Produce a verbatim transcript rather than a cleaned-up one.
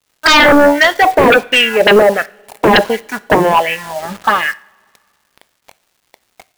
อ่าน่าจะปลายปีประมาณน่ะปลายพฤศจิกาอะไรอย่างเงี้ยค่ะ